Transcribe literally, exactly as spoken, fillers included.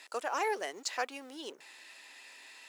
Go to Ireland? How do you mean?